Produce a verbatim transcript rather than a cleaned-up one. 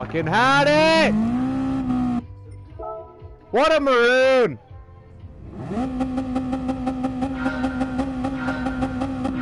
Fucking had it! What a maroon!